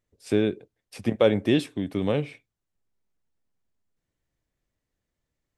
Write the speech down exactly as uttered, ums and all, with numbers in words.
Você, você tem parentesco e tudo mais?